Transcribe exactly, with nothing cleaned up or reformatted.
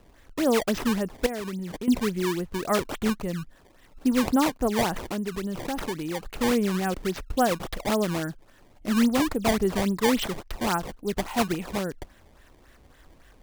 Still, as he had said in his interview with the Archdeacon, he was not the less under the necessity of carrying out his pledge to Eleanor, and he went about his ungracious task with a heavy heart.